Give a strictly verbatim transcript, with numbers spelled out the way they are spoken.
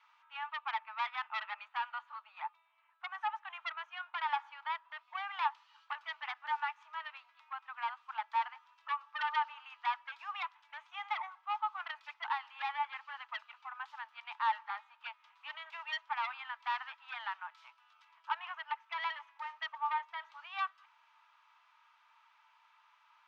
Tiempo para que vayan organizando su día. Comenzamos con información para la ciudad de Puebla. Hoy temperatura máxima de veinticuatro grados por la tarde con probabilidad de lluvia. Desciende un poco con respecto al día de ayer, pero de cualquier forma se mantiene alta. Así que vienen lluvias para hoy en la tarde y en la noche. Amigos de Tlaxcala, les cuento cómo va a estar su día.